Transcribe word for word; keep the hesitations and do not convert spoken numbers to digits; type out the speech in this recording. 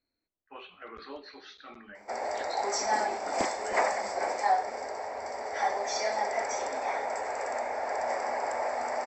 But I was also stumbling.呼吸拉力为了更高的排骨需要让它体力感。